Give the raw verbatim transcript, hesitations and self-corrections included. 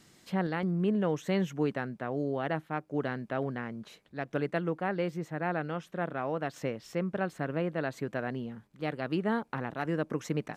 Ja l'any mil nou-cents vuitanta-u, ara fa quaranta-un anys. L'actualitat local és i serà la nostra raó de ser, sempre al servei de la ciutadania. Llarga vida a la ràdio de proximitat.